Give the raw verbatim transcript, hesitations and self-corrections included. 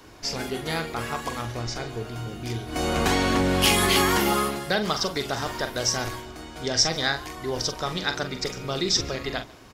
Selanjutnya tahap pengaplasan bodi mobil. Dan masuk di tahap cat dasar. Biasanya di workshop kami akan dicek kembali supaya tidak